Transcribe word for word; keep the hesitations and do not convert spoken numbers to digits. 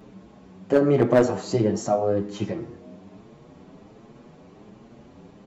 Tell me the price of Sweet and Sour Chicken.